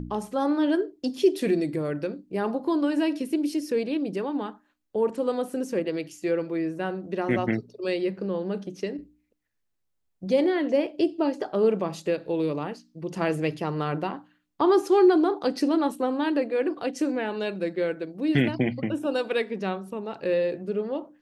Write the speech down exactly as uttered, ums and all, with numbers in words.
Aslanların iki türünü gördüm. Yani bu konuda o yüzden kesin bir şey söyleyemeyeceğim ama ortalamasını söylemek istiyorum bu yüzden biraz Hı daha hı. tutturmaya yakın olmak için. Genelde ilk başta ağırbaşlı oluyorlar bu tarz mekanlarda. Ama sonradan açılan aslanlar da gördüm, açılmayanları da gördüm. Bu yüzden burada sana bırakacağım sana e, durumu.